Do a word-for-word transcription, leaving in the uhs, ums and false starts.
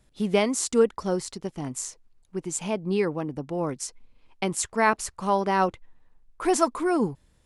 He then stood close to the fence, with his head near one of the boards, and Scraps called out, "Crizzle Crew!"